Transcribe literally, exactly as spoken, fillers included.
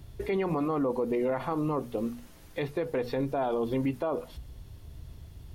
En un pequeño monólogo de Graham Norton, este presenta a dos invitados.